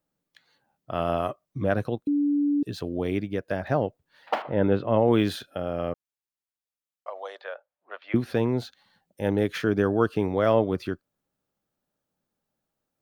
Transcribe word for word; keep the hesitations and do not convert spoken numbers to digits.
Uh, medical is a way to get that help, and there's always uh, a way to review things and make sure they're working well with your